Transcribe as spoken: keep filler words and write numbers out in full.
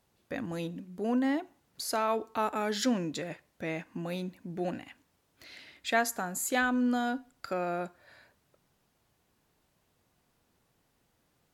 pe mâini bune sau a ajunge pe mâini bune. Și asta înseamnă că